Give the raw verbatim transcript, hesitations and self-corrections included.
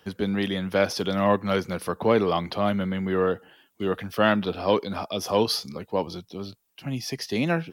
has been really invested in organising it for quite a long time. I mean, we were we were confirmed at ho- in, as hosts. Like, what was it? Was it twenty sixteen or